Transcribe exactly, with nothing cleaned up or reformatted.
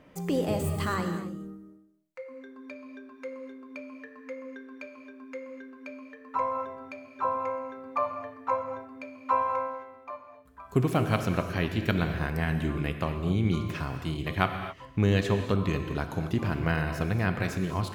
เอส บี เอส ไทยคุณผู้ฟังครับสำหรับใครที่กำลังหางานอยู่ในตอนนี้มีข่าวดีนะครับเมื่อช่วงต้นเดือนตุลาคมที่ผ่านมาสำนักงานไปรษณีย์ออส